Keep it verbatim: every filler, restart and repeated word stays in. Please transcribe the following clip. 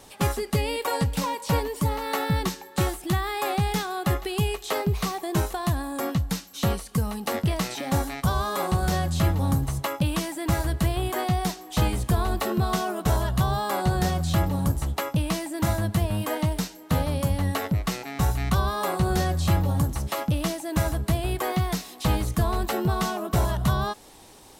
It's a day for catching sun, just lying on the beach and having fun. She's going to get you. All that she wants is another baby. She's gone tomorrow, but all that she wants is another baby. Yeah. All that she wants is another baby. She's gone tomorrow, but all